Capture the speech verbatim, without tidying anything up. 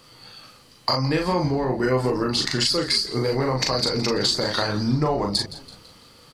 I'm never more aware of a room's acoustics than when I'm trying to enjoy a snack I have no intent.